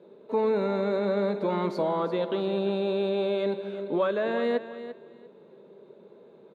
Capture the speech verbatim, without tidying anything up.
كنتم صادقين ولا